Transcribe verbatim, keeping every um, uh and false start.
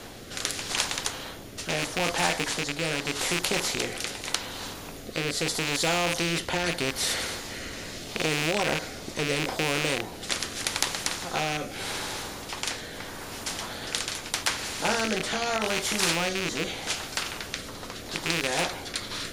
I have four packets because again I did two kits here. And it says to dissolve these packets in water and then pour them in. Um, I'm entirely too lazy to do that.